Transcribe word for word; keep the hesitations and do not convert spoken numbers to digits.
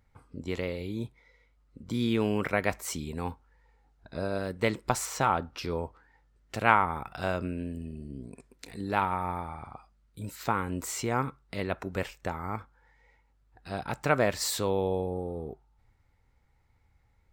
direi, di un ragazzino, eh, del passaggio tra um, la infanzia e la pubertà eh, attraverso